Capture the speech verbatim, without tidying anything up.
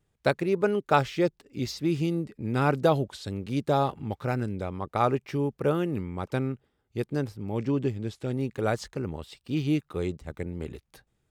تقریباً کاہ شیتھ عیسوی ہٕنٛدِ ناردا ہُک سنگیتا مکراندھا مقالہٕ چھُ پرٲنۍ متن یتنَس موجودٕ ہندوستانی کلاسیکل موسیقی ہٕک قٲیدٕ ہیکَن مِلتھ ۔